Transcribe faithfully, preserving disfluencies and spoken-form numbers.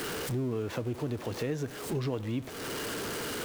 nous fabriquons des prothèses aujourd'hui